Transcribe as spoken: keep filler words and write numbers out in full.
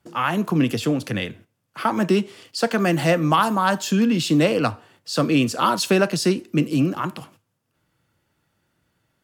egen kommunikationskanal. Har man det, så kan man have meget, meget tydelige signaler, som ens artsfæller kan se, men ingen andre.